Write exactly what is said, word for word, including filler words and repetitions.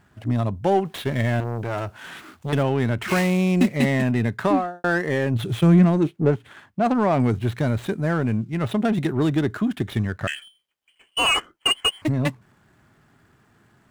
to me on a boat and, uh, you know, in a train and in a car. And so, you know, there's, there's nothing wrong with just kind of sitting there and, and, you know, sometimes you get really good acoustics in your car. You know?